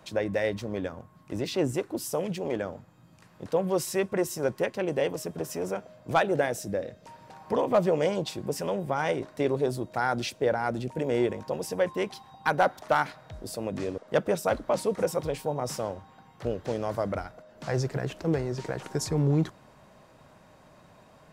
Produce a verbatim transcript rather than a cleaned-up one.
da ideia de um milhão. Existe a execução de um milhão. Então você precisa ter aquela ideia e você precisa validar essa ideia. Provavelmente você não vai ter o resultado esperado de primeira, então você vai ter que adaptar o seu modelo. E a Persaco passou por essa transformação com, com o InovaBrá. A EasyCred também, a EasyCred cresceu muito.